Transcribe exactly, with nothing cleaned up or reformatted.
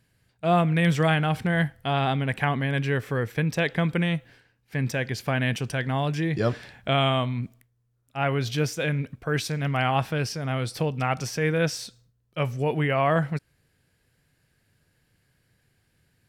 Um, name's Ryan Uffner. Uh, I'm an account manager for a fintech company. Fintech is financial technology. Yep. Um, I was just in person in my office and I was told not to say this of what we are.